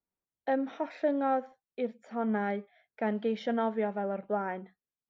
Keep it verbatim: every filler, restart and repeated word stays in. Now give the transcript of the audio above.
Ymhollyngodd i'r tonnau gan geisio nofio fel o'r blaen.